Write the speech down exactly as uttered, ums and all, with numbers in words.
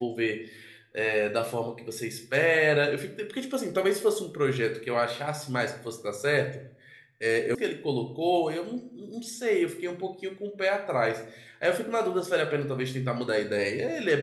desenvolver é, da forma que você espera. Eu fico, porque, tipo assim, talvez se fosse um projeto que eu achasse mais que fosse dar certo, é, eu que ele colocou, eu não, não sei, eu fiquei um pouquinho com o pé atrás. Aí eu fico na dúvida se vale a pena talvez tentar mudar a ideia. Ele é